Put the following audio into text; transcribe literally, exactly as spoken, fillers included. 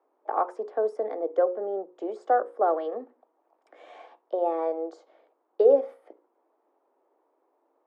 the oxytocin and the dopamine do start flowing. And if